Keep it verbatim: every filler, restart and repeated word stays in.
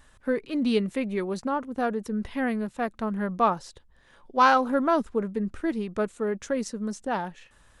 Her Indian figure was not without its impairing effect on her bust, while her mouth would have been pretty but for a trace of moustache.